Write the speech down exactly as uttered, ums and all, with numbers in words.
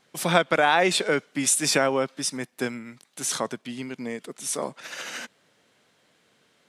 Von Hebräisch etwas, das ist auch etwas mit dem, das kann der Beamer nicht oder so.